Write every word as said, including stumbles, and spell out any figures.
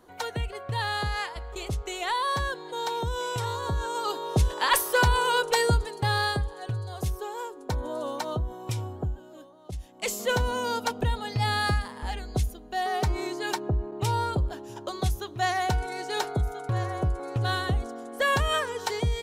Poder gritar que te amo. A sombra iluminar o nosso amor. É chuva pra molhar o nosso beijo. Oh, o nosso beijo.